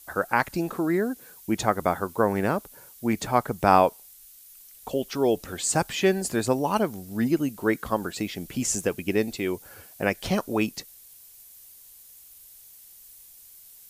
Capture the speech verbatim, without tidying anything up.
her acting career. We talk about her growing up. We talk about cultural perceptions. There's a lot of really great conversation pieces that we get into, and I can't wait